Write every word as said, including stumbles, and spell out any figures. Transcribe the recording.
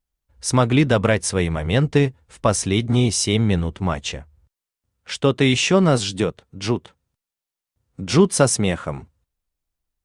смогли добрать свои моменты в последние семь минут матча. Что-то еще нас ждет, Джуд? Джуд со смехом.